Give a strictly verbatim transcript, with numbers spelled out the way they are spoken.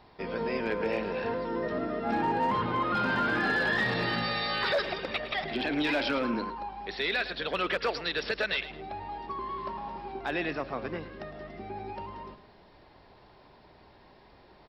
Ipanema è belle. J'aime mieux la jaune. Essayez-la, c'est une Renault quatorze née de cette année. Allez les enfants, venez.